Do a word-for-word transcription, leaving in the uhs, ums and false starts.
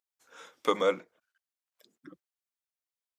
Pas mal.